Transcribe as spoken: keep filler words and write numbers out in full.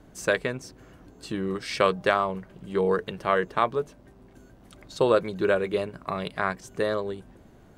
seconds to shut down your entire tablet. So let me do that again. I accidentally